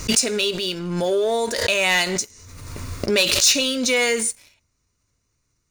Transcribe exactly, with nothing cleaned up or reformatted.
to maybe mold and make changes